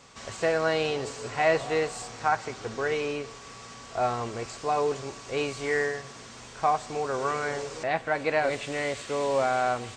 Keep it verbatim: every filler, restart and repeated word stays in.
Acetylene is hazardous, toxic to breathe, um, explodes easier, costs more to run. After I get out of engineering school, um,